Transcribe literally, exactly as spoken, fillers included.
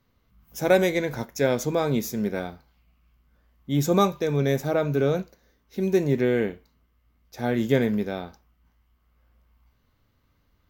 사람에게는 각자 소망이 있습니다. 이 소망 때문에 사람들은 힘든 일을 잘 이겨냅니다.